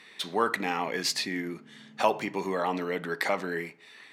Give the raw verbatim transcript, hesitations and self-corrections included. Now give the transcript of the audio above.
work now is to help people who are on the road to recovery